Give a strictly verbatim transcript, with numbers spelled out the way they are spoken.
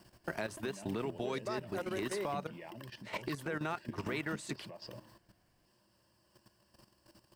as this little boy did with his father? Is there not greater security?